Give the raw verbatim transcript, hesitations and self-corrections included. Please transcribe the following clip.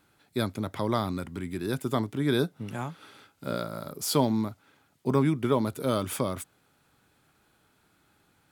egentligen är Paulaner-bryggeriet, ett annat bryggeri. Mm. Ja. Eh, som, och de gjorde de ett öl för